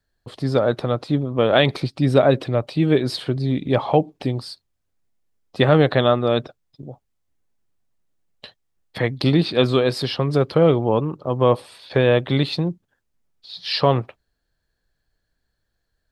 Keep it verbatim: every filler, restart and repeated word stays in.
auf diese Alternative, weil eigentlich diese Alternative ist für die ihr Hauptdings. Die haben ja keine andere Alternative. Verglich, also es ist schon sehr teuer geworden, aber verglichen schon.